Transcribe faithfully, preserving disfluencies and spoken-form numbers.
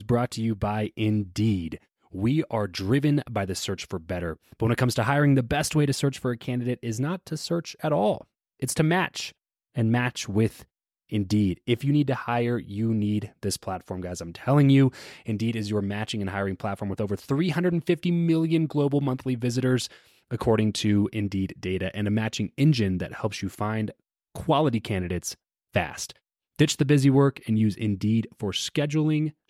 is brought to you by Indeed. We are driven by the search for better. But when it comes to hiring, the best way to search for a candidate is not to search at all. It's to match and match with Indeed. If you need to hire, you need this platform, guys. I'm telling you, Indeed is your matching and hiring platform with over three hundred fifty million global monthly visitors, according to Indeed data, and a matching engine that helps you find quality candidates fast. Ditch the busy work and use Indeed for scheduling